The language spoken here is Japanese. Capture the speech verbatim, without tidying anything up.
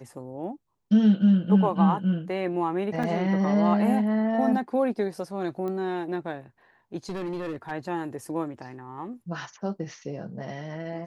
そううんうんとかがあっうんて、もうアメリうんうん。カ人とかは、え、こんええなクオリティ良さそうね、こんな、なんか、いちドル、にドルで買えちゃうなんてすごいみたいな。まあそうですよね。